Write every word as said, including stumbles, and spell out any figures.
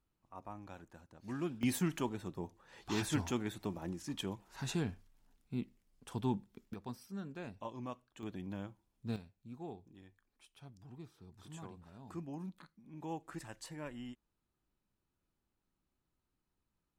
아방가르드하다. 물론 미술 쪽에서도 예술 맞아. 쪽에서도 많이 쓰죠. 사실 이 저도 몇 번 쓰는데 아, 음악 쪽에도 있나요? 네. 이거 예. 잘 모르겠어요. 무슨 그쵸. 말인가요? 그 모르는 거 그 자체가 이